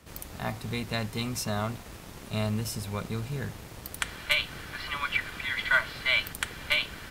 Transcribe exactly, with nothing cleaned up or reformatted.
Activate that ding sound, and this is what you'll hear. Hey, listen to what your computer's trying to say. Hey,